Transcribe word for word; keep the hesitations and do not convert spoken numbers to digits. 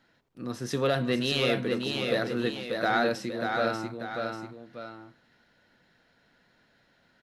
No sé si bolas de nieve, pero como pedazos de cristal, así como para...